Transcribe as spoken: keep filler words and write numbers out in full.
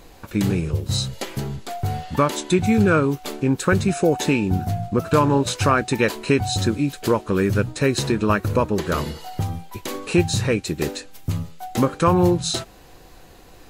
Happy Meals. But did you know, in twenty fourteen, McDonald's tried to get kids to eat broccoli that tasted like bubblegum. Kids hated it. McDonald's